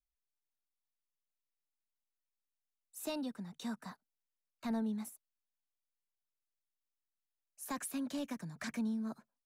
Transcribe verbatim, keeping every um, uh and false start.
戦力の強化、頼みます。作戦計画の確認を